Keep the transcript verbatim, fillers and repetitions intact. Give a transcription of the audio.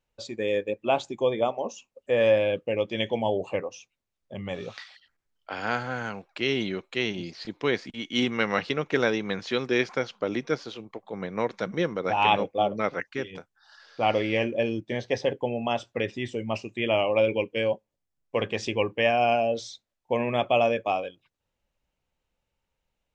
así de, de plástico, digamos, eh, pero tiene como agujeros en medio. Ah, ok, ok, sí pues, y, y me imagino que la dimensión de estas palitas es un poco menor también, ¿verdad? Claro, que no claro, una raqueta. Sí. Claro, y el, el, tienes que ser como más preciso y más sutil a la hora del golpeo, porque si golpeas con una pala de pádel